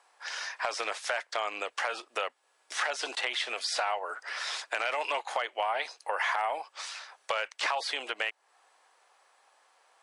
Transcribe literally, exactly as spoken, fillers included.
has an effect on the pres the presentation of sour, and I don't know quite why or how, but calcium to make